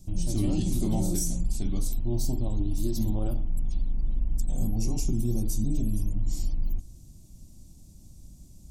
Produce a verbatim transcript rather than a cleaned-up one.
Je te remercie, comment c'est, c'est le boss. Commençons par Olivier à ce moment-là. Euh, bonjour, je suis Olivier Ratti, j'avais